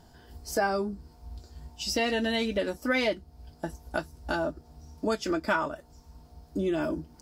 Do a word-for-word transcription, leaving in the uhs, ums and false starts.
So she said it needed a thread, a, a, a whatchamacallit, you know,